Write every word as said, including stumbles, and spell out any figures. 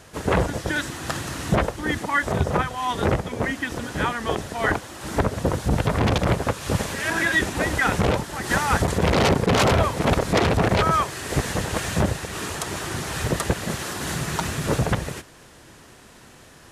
This is just three parts of this high wall. This is the weakest and outermost part. Look at these wind gusts. Oh my god. Whoa. Whoa.